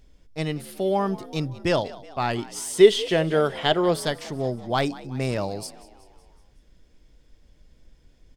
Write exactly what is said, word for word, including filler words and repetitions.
and informed and built by cisgender, heterosexual, white males